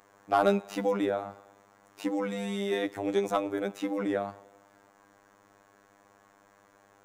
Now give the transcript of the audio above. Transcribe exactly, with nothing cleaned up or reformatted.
나는 티볼리야. 티볼리의 경쟁 상대는 티볼리야.